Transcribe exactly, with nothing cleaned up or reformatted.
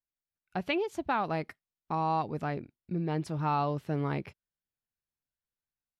I think it's about like art with like mental health and like